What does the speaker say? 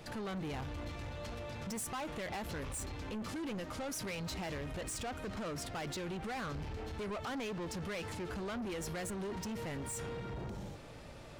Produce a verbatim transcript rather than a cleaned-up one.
Colombia. Despite their efforts, including a close-range header that struck the post by Jody Brown, they were unable to break through Colombia's resolute defense.